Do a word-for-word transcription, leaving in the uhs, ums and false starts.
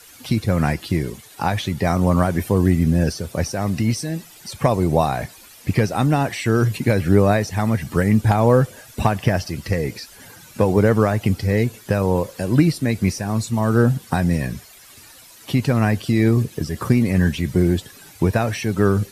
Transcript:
Ketone I Q. I actually downed one right before reading this. So if I sound decent, it's probably why. Because I'm not sure if you guys realize how much brain power podcasting takes. But whatever I can take that will at least make me sound smarter, I'm in. Ketone I Q is a clean energy boost without sugar